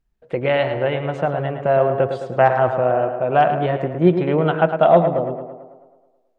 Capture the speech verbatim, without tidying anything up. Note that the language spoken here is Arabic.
اتجاه زي مثلا انت وانت في السباحة ف... فلا دي هتديك ليونة حتى افضل.